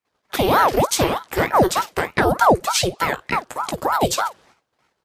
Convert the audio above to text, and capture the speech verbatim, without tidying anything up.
Che ha ricerca oggetto autenticità, appunto come dicevo.